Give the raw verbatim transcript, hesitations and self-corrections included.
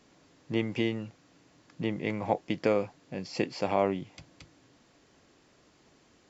Lim Pin Lim Eng Hock Peter and Said Zahari